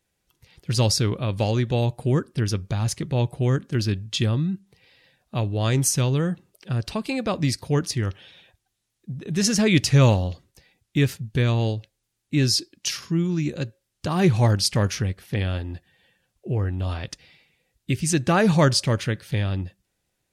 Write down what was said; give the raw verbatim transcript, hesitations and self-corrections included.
There's also a volleyball court. There's a basketball court. There's a gym, a wine cellar. Uh, talking about these courts here, this is how you tell if Belle is truly a diehard Star Trek fan or not. If he's a diehard Star Trek fan,